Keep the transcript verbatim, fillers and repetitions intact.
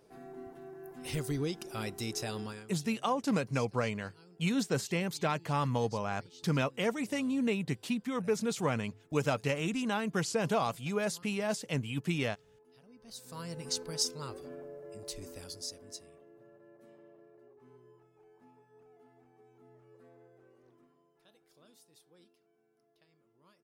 Every week, I detail my own... Is the ultimate no-brainer. Use the Stamps dot com mobile app to mail everything you need to keep your business running with up to eighty-nine percent off U S P S and U P S. How do we best find and express love in two thousand seventeen? Cut It Close this week came right